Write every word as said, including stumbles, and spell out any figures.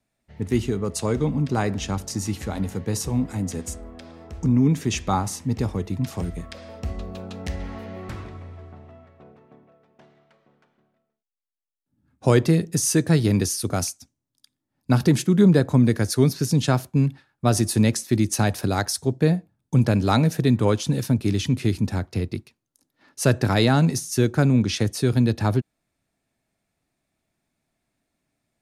mit welcher Überzeugung und Leidenschaft sie sich für eine Verbesserung einsetzt. Und nun viel Spaß mit der heutigen Folge. Heute ist Silka Jendes zu Gast. Nach dem Studium der Kommunikationswissenschaften war sie zunächst für die Zeit Verlagsgruppe und dann lange für den Deutschen Evangelischen Kirchentag tätig. Seit drei Jahren ist Silka nun Geschäftsführerin der Tafel